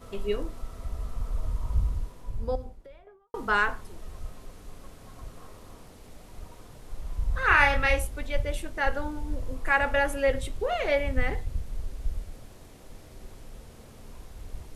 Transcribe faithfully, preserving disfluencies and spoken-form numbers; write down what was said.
Viu? Monteiro Lobato. Ah, mas podia ter chutado um, um cara brasileiro tipo ele, né?